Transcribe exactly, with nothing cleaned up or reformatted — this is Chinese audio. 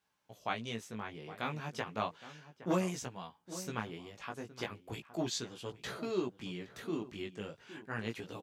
我怀念司马爷爷。刚刚他讲到为什么司马爷爷他在讲鬼故事的时候特别特别的让人家觉得